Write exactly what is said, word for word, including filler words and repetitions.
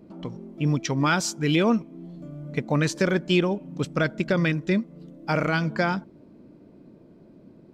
y mucho más de León, que con este retiro pues prácticamente arranca